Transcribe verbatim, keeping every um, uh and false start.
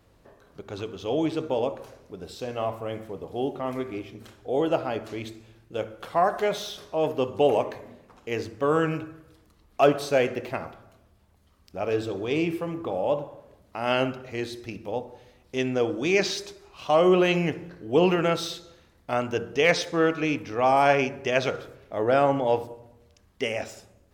because it was always a bullock with a sin offering for the whole congregation or the high priest, the carcass of the bullock is burned outside the camp. That is, away from God and his people, in the waste, howling wilderness and the desperately dry desert, a realm of death.